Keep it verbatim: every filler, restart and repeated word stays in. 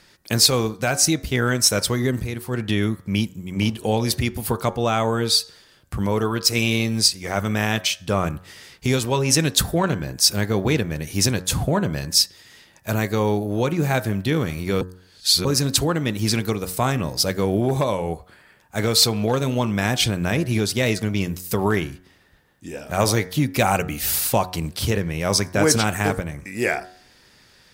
And so that's the appearance. That's what you're getting paid for to do. Meet meet all these people for a couple hours. Promoter retains. You have a match. Done. He goes, well, he's in a tournament. And I go, wait a minute. He's in a tournament? And I go, what do you have him doing? He goes, so he's in a tournament. He's going to go to the finals. I go, whoa. I go, so more than one match in a night? He goes, yeah, he's going to be in three. Yeah. I was like, you got to be fucking kidding me. I was like, that's Which, not happening. Yeah.